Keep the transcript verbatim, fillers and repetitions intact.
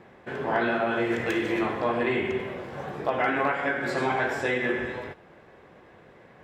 وعلى آله الطيبين الطاهرين. طبعا نرحب بسماحة السيد